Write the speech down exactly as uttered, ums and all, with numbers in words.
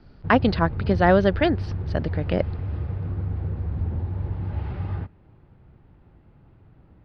I can talk because I was a prince, said the cricket.